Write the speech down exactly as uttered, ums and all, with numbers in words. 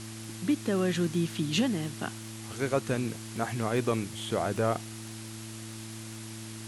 بالتواجد في جنيف. حقيقة نحن أيضا سعداء